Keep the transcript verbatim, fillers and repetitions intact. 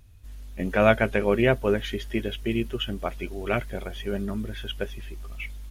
En cada categoría puede existir espíritus en particular que reciben nombres específicos.